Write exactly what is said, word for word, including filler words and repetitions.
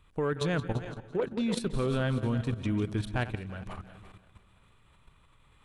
For example, what do you suppose I am going to do with this packet in my pocket?